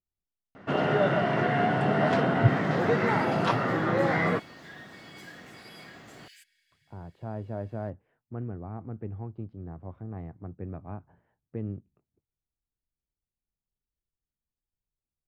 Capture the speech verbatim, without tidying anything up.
อาใช่ๆๆมันเหมือนว่ามันเป็นห้องจริงๆนะเพราะข้างในอะมันเป็นแบบว่าเป็น